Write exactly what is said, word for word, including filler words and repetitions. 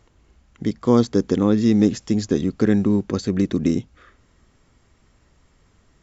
because the technology makes things that you couldn't do possible today